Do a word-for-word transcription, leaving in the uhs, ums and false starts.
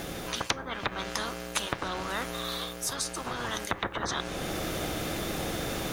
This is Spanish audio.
El tipo de argumento que Bauer sostuvo durante muchos años.